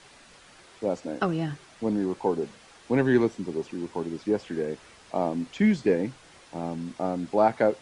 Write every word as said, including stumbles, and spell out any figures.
last night. Oh, yeah. When we recorded. Whenever you listen to this, we recorded this yesterday. Um, Tuesday, um, on Blackout